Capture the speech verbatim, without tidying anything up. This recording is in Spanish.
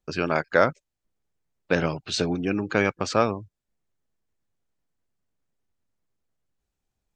situación acá, pero pues según yo nunca había pasado.